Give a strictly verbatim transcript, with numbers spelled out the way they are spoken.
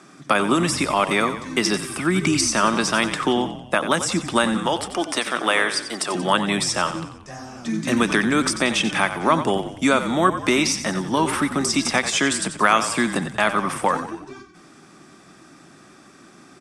Lunacy Audio is a three D sound design tool that lets you blend multiple different layers into one new sound. And with their new expansion pack Rumble, you have more bass and low frequency textures to browse through than ever before.